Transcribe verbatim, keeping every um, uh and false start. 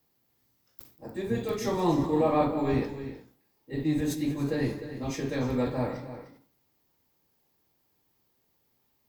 Tu veux tot chomant pour leur accourir, et puis veux sticoter dans ce terre de battage.